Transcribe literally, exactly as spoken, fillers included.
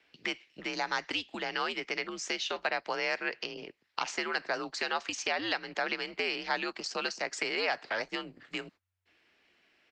de, de la matrícula, ¿no? Y de tener un sello para poder eh, hacer una traducción oficial, lamentablemente es algo que solo se accede a través de un, de un